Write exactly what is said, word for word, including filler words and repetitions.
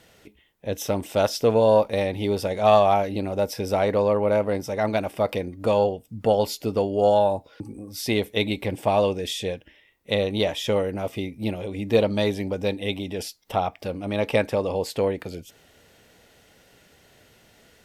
at some festival, and he was like, oh, I, you know, that's his idol or whatever. And it's like, I'm going to fucking go balls to the wall, see if Iggy can follow this shit. And yeah, sure enough, he, you know, he did amazing, but then Iggy just topped him. I mean, I can't tell the whole story because it's